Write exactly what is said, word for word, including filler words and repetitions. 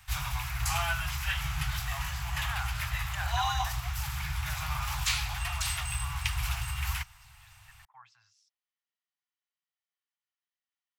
courses